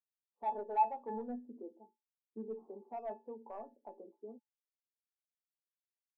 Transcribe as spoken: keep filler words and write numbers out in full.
S'arreglava com una xiqueta i dispensava al seu cos atencions